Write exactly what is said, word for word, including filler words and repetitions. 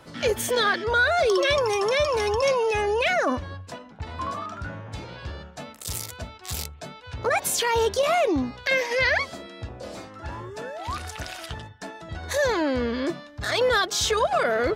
It's not mine! No, no, no, no, no, no, no! Let's try again! Uh-huh! Hmm... I'm not sure!